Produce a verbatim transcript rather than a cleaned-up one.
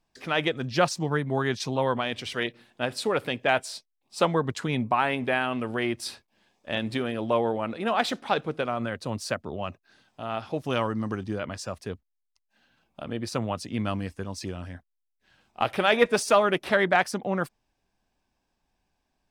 Can I get an adjustable rate mortgage to lower my interest rate? And I sort of think that's somewhere between buying down the rate and doing a lower one. You know, I should probably put that on there, its own separate one. Uh, hopefully I'll remember to do that myself too. Uh, maybe someone wants to email me if they don't see it on here. Uh, can I get the seller to carry back some owner